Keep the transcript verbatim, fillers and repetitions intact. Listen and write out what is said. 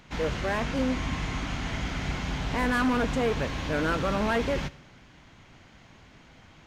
They're fracking, and I'm going to tape it. They're not going to like it.